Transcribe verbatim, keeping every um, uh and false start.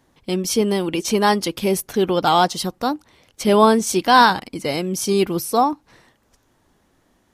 엠씨는 우리 지난주 게스트로 나와주셨던 재원 씨가 이제 엠씨로서